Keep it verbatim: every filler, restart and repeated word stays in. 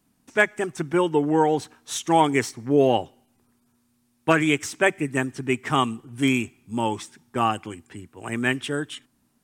expect them to build the world's strongest wall, but he expected them to become the most godly people. Amen, church?